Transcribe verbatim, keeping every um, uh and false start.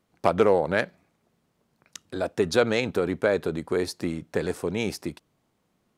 padrone, l'atteggiamento, ripeto, di questi telefonisti